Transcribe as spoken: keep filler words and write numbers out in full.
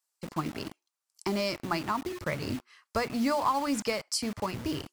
to point B. And it might not be pretty, but you'll always get to point B.